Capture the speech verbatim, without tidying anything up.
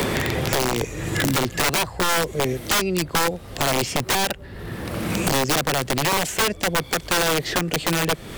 eh, del trabajo eh, técnico para visitar, y hoy día para tener la oferta por parte de la Dirección Regional de